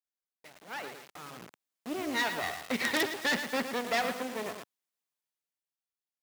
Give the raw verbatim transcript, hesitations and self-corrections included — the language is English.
Right. Um, we didn't have that. That was something